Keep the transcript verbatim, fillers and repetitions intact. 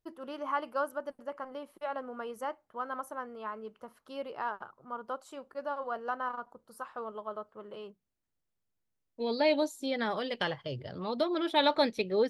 تقولي لي هل الجواز بدري ده كان ليه فعلا مميزات، وانا مثلا يعني بتفكيري آه، مرضتش وكده، ولا انا كنت صح ولا غلط ولا ايه؟ والله بصي، انا هقول لك على حاجه. الموضوع ملوش علاقه انت اتجوزتي